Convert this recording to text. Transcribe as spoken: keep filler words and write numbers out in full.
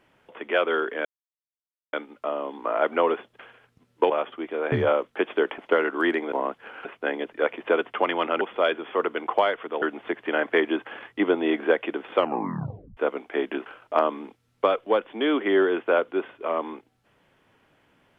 together. And, and um, I've noticed last week as I uh, pitched there, started reading this thing. It's, like you said, it's twenty-one hundred. Both sides have sort of been quiet for the one hundred sixty-nine pages, even the executive summary, seven pages. Um, but what's new here is that this um,